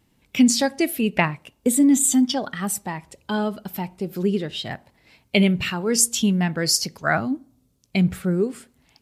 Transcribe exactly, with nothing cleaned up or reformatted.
Constructive feedback is an essential aspect of effective leadership. It empowers team members to grow, improve,